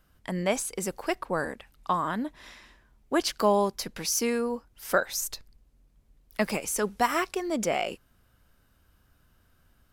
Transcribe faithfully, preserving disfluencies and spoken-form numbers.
And this is a quick word on which goal to pursue first. Okay, so back in the day,